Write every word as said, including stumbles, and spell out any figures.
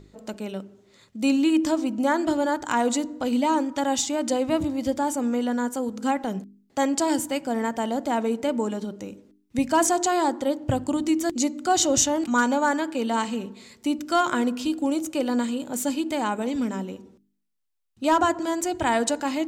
केलं. दिल्ली इथं विज्ञान भवनात आयोजित पहिल्या आंतरराष्ट्रीय जैवविविधता संमेलनाचं उद्घाटन त्यांच्या हस्ते करण्यात आलं. त्यावेळी ते बोलत होते. विकासाच्या यात्रेत प्रकृतीचं जितकं शोषण मानवानं केलं आहे तितकं आणखी कुणीच केलं नाही असंही ते यावेळी म्हणाले. या बातम्यांचे प्रायोजक आहेत